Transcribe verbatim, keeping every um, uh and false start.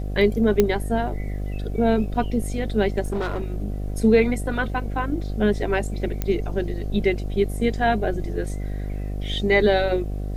ein Thema Vinyasa äh, praktiziert, weil ich das immer am zugänglichsten am Anfang fand, weil ich am meisten mich damit auch identifiziert habe. Also dieses schnelle